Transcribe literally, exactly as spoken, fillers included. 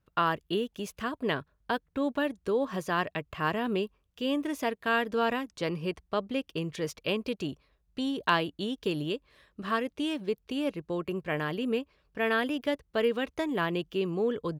F R A की स्थापना अक्टूबर दो हज़ार अठारह में केंद्र सरकार द्वारा जनहित public interest entity P I ई के लिए भारतीय वित्तीय रिपोर्टिंग प्रणाली में प्रणालीगत परिवर्तन लाने के मूल